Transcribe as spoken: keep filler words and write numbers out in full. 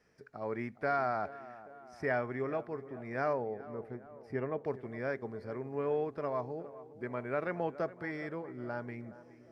Ahorita se abrió la oportunidad o me ofrecieron la oportunidad de comenzar un nuevo trabajo de manera remota, pero lamentablemente